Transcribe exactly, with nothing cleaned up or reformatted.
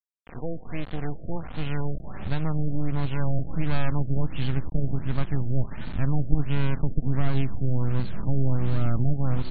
Wolf Peter powtórzył na nami może chwilę możliwości, żeby tutaj zobaczył, że Mazurzy posługiwali się swoją mową,